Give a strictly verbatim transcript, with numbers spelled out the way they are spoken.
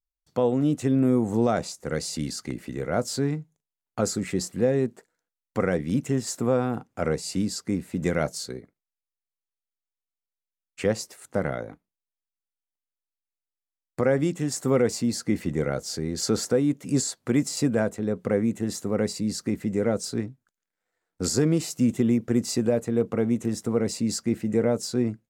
Исполнительную власть Российской Федерации осуществляет правительство Российской Федерации. Часть вторая. Правительство Российской Федерации состоит из председателя правительства Российской Федерации, заместителей председателя правительства Российской Федерации,